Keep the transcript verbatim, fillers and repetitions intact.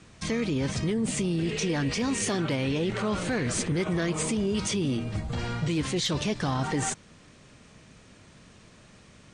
thirtieth noon C E T until Sunday, April first, midnight C E T. The official kickoff is